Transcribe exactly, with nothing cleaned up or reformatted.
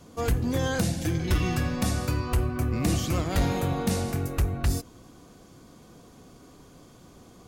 Сегодня ты нужна.